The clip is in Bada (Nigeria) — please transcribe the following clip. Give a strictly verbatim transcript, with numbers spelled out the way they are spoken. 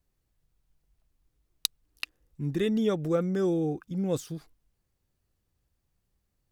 Ndreni yabu ammeo inuwasu.